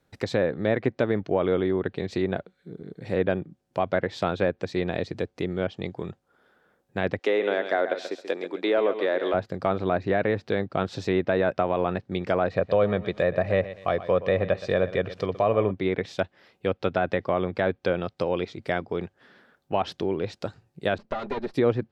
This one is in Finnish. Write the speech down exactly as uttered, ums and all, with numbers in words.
Ehkä se merkittävin puoli oli juurikin siinä heidän paperissaan se, että siinä esitettiin myös niin kuin näitä keinoja käydä sitten niin kuin dialogia erilaisten kansalaisjärjestöjen kanssa siitä ja tavallaan, että minkälaisia toimenpiteitä he aikoo tehdä siellä tiedustelupalvelun piirissä, jotta tämä tekoälyn käyttöönotto olisi ikään kuin vastuullista. Ja tämä on tietysti osittain